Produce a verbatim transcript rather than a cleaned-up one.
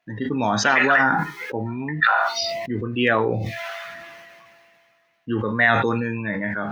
อย่างที่คุณหมอทราบว่าผมอยู่คนเดียวอยู่กับแมวตัวนึงอย่างเงี้ยครับ